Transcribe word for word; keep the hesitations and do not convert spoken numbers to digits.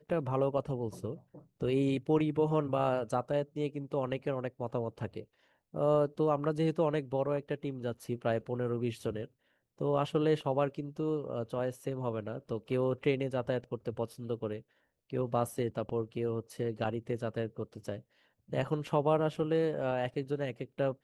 একটা ভালো কথা বলছো। তো এই পরিবহন বা যাতায়াত নিয়ে কিন্তু অনেকের অনেক মতামত থাকে। আহ, তো আমরা যেহেতু অনেক বড় একটা টিম যাচ্ছি, প্রায় পনেরো বিশ জনের, তো আসলে সবার কিন্তু চয়েস সেম হবে না। তো কেউ ট্রেনে যাতায়াত করতে পছন্দ করে, কেউ বাসে, তারপর কেউ হচ্ছে গাড়িতে যাতায়াত করতে চায়। তো এখন সবার আসলে আহ, এক একজনের এক একটা